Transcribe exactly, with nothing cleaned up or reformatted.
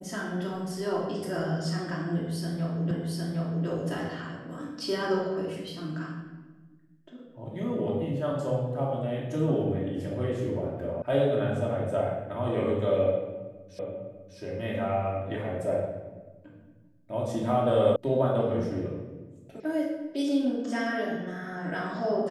象中只有一个香港女生有女生有留在台湾，其他都回去香港。对，哦，因为我印象中他们那就是我们以前会一起玩的哦，还有一个男生还在，然后有一个学妹她也还在，然后其他的多半都回去了。因为毕竟家人啊，然后